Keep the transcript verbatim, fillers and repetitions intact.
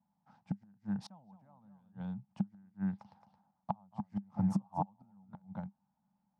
就是是像我这样的人，就是是啊，就是很自豪的那种那种感觉。